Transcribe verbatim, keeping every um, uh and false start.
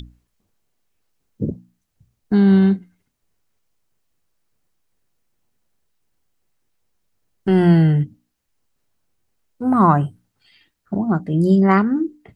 Ừ, ừ, đúng rồi, không có ngọt tự nhiên lắm.